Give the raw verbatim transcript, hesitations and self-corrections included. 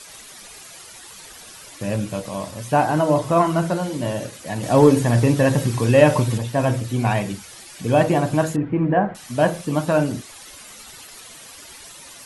فهمتك اه. بس انا مؤخرا مثلا آه، يعني اول سنتين ثلاثه في الكليه كنت بشتغل في تيم عادي. دلوقتي انا في نفس التيم ده، بس مثلا